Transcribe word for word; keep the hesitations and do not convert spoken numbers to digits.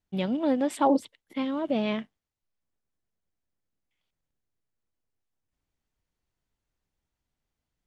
nhẫn lên nó sâu sắc sao á bà.